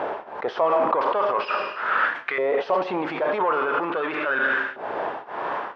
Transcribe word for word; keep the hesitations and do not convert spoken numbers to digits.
que son costosos, que son significativos desde el punto de vista del